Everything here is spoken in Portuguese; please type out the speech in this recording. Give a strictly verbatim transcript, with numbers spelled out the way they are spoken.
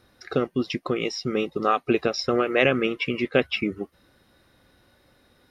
campos de conhecimento na aplicação é meramente indicativo.